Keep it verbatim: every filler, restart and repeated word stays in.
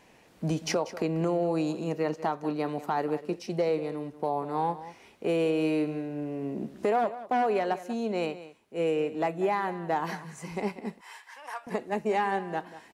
di ciò che noi in realtà vogliamo fare, perché ci deviano un po', no? E, però poi alla fine eh, la ghianda, la ghianda